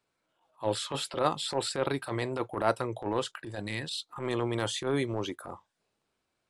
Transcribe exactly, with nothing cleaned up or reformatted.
El sostre sol ser ricament decorat en colors cridaners amb il·luminació i música.